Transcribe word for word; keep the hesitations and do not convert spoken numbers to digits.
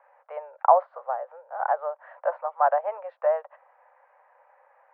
den auszuweisen. Ne? Also das nochmal dahingestellt.